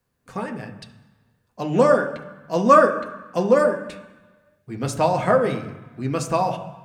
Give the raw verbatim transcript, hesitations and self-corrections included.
Climate. Alert! Alert! Alert! We must all hurry. We must all